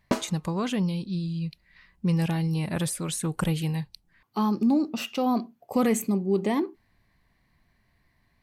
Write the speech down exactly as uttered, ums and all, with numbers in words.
положення і мінеральні ресурси України? А, ну, що корисно буде